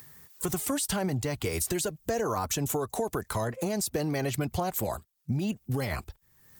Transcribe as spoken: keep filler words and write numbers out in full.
For the first time in decades, there's a better option for a corporate card and spend management platform. Meet Ramp.